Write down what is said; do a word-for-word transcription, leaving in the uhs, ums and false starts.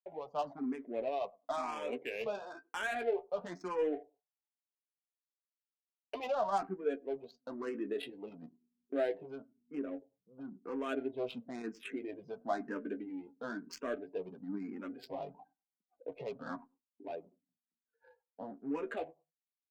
was I was gonna make one up. Um, oh, okay. But I haven't. Okay, so I mean, there are a lot of people that are just elated that she's leaving, right? Because you know, a lot of the Joshi fans treat it as if like W W E or starting as W W E, and I'm just like, okay, bro, like, um, what a couple.